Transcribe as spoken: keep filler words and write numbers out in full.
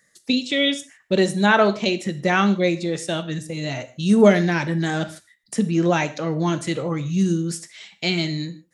features, but it's not okay to downgrade yourself and say that you are not enough to be liked or wanted or used. And